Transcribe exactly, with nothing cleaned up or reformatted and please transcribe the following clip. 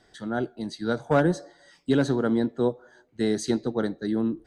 en Ciudad Juárez y el aseguramiento de ciento cuarenta y un